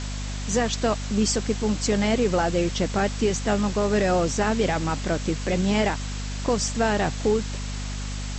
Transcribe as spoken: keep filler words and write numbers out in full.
Zašto visoki funkcioneri vladajuće partije stalno govore o zavirama protiv premijera? Ko stvara kult?